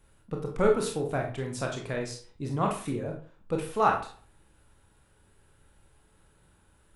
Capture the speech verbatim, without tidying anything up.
But the purposeful factor in such a case is not fear, but flight.